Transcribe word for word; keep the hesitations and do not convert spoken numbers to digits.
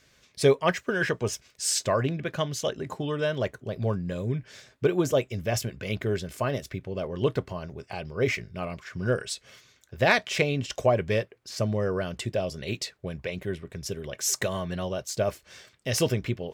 So entrepreneurship was starting to become slightly cooler then, like like more known, but it was like investment bankers and finance people that were looked upon with admiration, not entrepreneurs. That changed quite a bit somewhere around two thousand eight when bankers were considered like scum and all that stuff. And I still think people